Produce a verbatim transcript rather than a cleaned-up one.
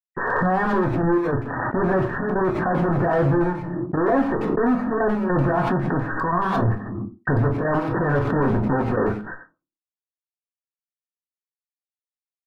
sham regime of sugar type of diabetes, less insulin than the doctor prescribes because the family can't afford the full dose.